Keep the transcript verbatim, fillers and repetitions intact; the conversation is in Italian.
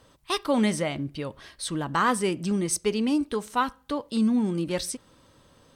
Ecco un esempio, sulla base di un esperimento fatto in un'università